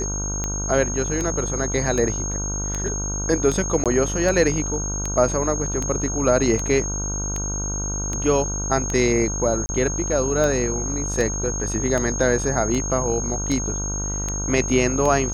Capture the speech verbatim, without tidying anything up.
a ver, yo soy una persona que es alérgica. Entonces, como yo soy alérgico, pasa una cuestión particular y es que yo, ante cualquier picadura de un insecto, específicamente a veces avispas o mosquitos, me tiendo a